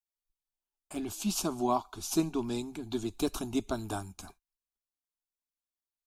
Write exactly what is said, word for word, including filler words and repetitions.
Elle fit savoir que Saint-Domingue devait être indépendante.